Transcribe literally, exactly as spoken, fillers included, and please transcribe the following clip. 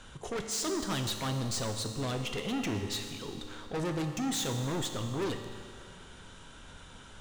The courts sometimes find themselves obliged to injure this field, although they do so most unwillingly.